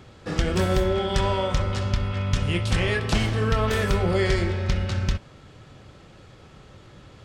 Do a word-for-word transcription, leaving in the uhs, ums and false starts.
You can't keep running away.